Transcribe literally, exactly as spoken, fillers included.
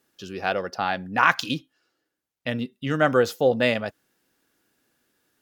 as we had over time, Naki. And you remember his full name.